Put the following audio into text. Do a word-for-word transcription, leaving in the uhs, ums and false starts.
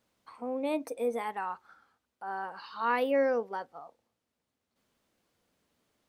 opponent is at a, a higher level.